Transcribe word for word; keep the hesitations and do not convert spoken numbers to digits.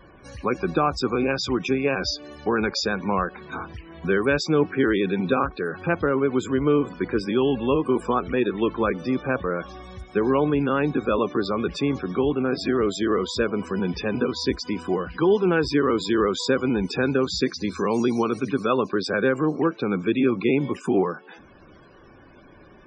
like the dots of a yes or J S, or an accent mark. There was no period in Doctor Pepper. It was removed because the old logo font made it look like D Pepper. There were only nine developers on the team for GoldenEye zero zero seven for Nintendo sixty-four. GoldenEye zero zero seven Nintendo sixty-four, only one of the developers had ever worked on a video game before.